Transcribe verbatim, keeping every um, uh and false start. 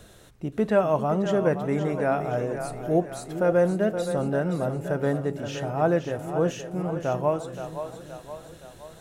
Die Bitterorange wird weniger als Obst verwendet, sondern man verwendet die Schale der Früchten und daraus